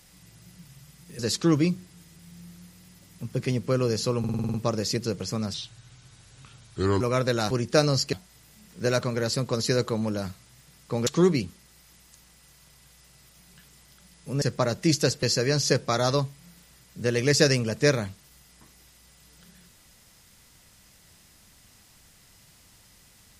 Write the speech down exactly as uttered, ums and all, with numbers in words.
de Scrooby, un pequeño pueblo de solo un par de cientos de personas. Pero... el hogar de los puritanos que, de la congregación conocida como la Congregación Scrooby. Unos separatistas que se habían separado de la iglesia de Inglaterra.